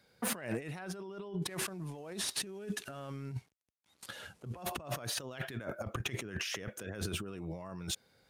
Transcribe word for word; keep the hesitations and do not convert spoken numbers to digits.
different. It has a little different voice to it. Um, the Buff Puff, I selected a, a particular chip that has this really warm and